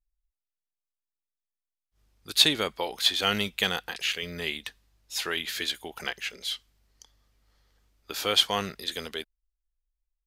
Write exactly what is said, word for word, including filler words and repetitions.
The TiVo box is only going to actually need three physical connections. The first one is going to be